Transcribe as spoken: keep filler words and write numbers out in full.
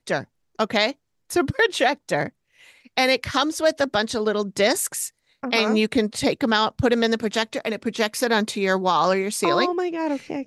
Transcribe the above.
projector. Okay. It's a projector. And it comes with a bunch of little discs. Uh-huh. And you can take them out, put them in the projector, and it projects it onto your wall or your ceiling. Oh, my God. Okay.